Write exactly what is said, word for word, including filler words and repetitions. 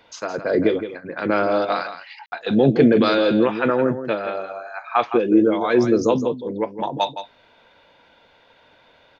هتعجبك يعني. انا ممكن نبقى نروح انا وانت حفله دي لو عايز نظبط ونروح مع بعض.